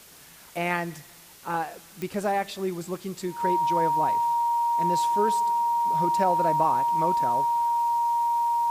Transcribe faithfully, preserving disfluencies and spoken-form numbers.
And uh, because I actually was looking to create joy of life. And this first hotel that I bought, motel,